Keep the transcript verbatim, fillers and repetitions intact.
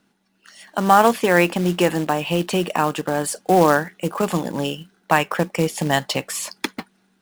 A model theory can be given by Heyting algebras or, equivalently, by Kripke semantics.